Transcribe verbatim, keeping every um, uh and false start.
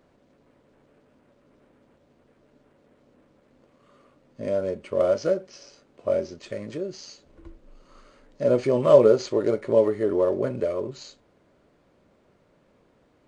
And it draws it, applies the changes. And if you'll notice, we're going to come over here to our windows.